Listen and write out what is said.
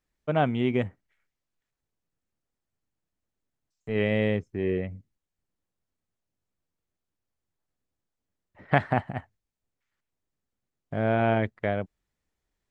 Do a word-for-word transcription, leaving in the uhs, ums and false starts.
Quando amiga. Sim, sim. Ah, cara.